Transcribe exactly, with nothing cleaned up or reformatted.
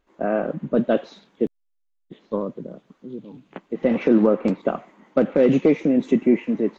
uh, but that's just for the, you know, essential working stuff. But for educational institutions, it's